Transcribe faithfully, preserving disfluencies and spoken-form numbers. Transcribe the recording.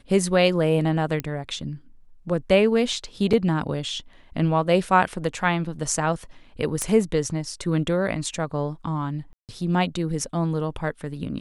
His way lay in another direction. What they wished, he did not wish, and while they fought for the triumph of the South, it was his business to endure and struggle on. He might do his own little part for the Union.